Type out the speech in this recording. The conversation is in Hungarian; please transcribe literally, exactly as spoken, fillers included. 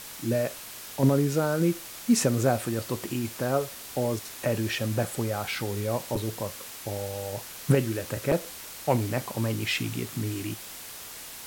leanalizálni, hiszen az elfogyasztott étel az erősen befolyásolja azokat a vegyületeket, aminek a mennyiségét méri.